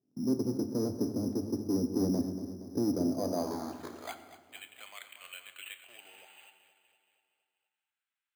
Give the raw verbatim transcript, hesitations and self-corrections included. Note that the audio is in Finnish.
Voitaisiin oikeastaan lähteä tähän keskusteluun tuomaan teidän analyysiä.